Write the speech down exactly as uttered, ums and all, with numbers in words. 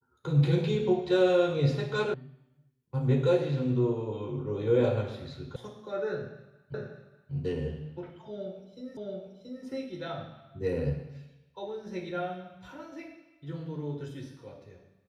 그럼 경기 복장의 색깔은 한 몇 가지 정도로 요약할 수 있을까? 색깔은 네. 보통 흰 흰색이랑 네. 검은색이랑 파란색 이 정도로 들 수 있을 것 같아요.